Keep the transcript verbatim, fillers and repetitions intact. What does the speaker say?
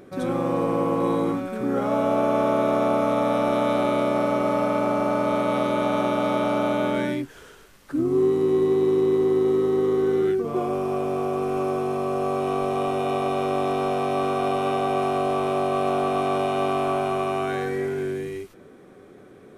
Don't cry. Goodbye.